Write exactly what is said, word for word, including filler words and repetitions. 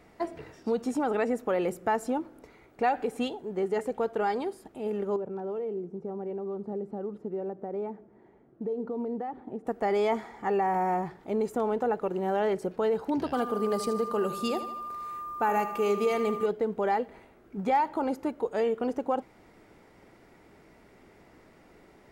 Gracias. Muchísimas gracias por el espacio. Claro que sí, desde hace cuatro años el gobernador, el licenciado Mariano González Arur, se dio a la tarea de encomendar esta tarea a la, en este momento a la coordinadora del Se Puede, junto con la coordinación de ecología, para que dieran empleo temporal. Ya con este, eh, con este cuarto